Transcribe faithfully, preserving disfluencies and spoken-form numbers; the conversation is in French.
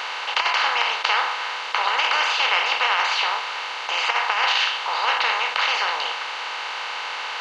quatre Américains pour négocier la libération des Apaches retenus prisonniers.